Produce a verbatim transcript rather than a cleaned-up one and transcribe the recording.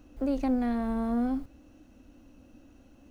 ดีกันนะ